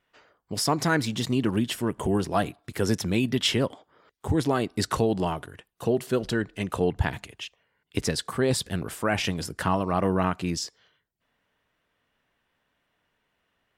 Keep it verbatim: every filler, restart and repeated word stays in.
Well, sometimes you just need to reach for a Coors Light because it's made to chill. Coors Light is cold lagered, cold filtered, and cold packaged. It's as crisp and refreshing as the Colorado Rockies.